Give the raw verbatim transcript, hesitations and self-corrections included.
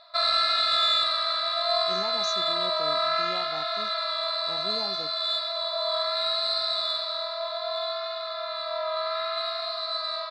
Helarazi dieten diadatik herrialde